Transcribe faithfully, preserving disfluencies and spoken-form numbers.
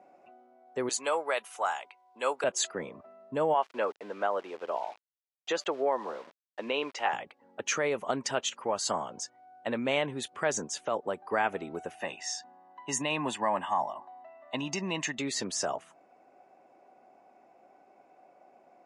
There was no red flag, no gut scream, no off note in the melody of it all. Just a warm room, a name tag, a tray of untouched croissants, and a man whose presence felt like gravity with a face. His name was Rowan Hollow, and he didn't introduce himself.